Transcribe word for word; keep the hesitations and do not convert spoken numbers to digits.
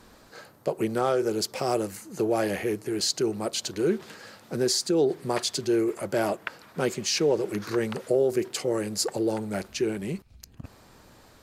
But we know that as part of the way ahead, there is still much to do, and there's still much to do about making sure that we bring all Victorians along that journey.